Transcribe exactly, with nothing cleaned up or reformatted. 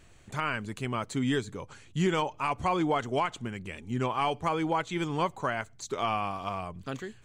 Times it came out two years ago. You know, I'll probably watch Watchmen again. You know, I'll probably watch even Lovecraft uh, um, Country.